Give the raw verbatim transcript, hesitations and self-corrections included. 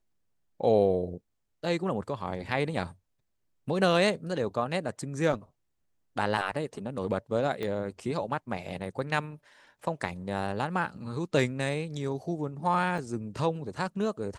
Ồ, đây cũng là một câu hỏi hay đấy nhở. Mỗi nơi ấy nó đều có nét đặc trưng riêng. Đà Lạt ấy thì nó nổi bật với lại ờ, khí hậu mát mẻ này quanh năm, phong cảnh ờ, lãng mạn hữu tình này, nhiều khu vườn hoa, rừng thông, rồi thác nước, rồi